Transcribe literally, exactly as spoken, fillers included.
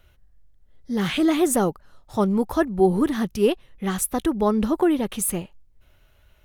লাহে লাহে যাওক। সন্মুখত বহুত হাতীয়ে ৰাস্তাটো বন্ধ কৰি ৰাখিছে।